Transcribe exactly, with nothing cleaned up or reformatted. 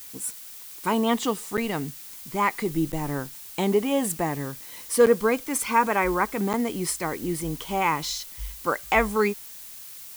Financial freedom, that could be better, and it is better. So to break this habit, I recommend that you start using cash for every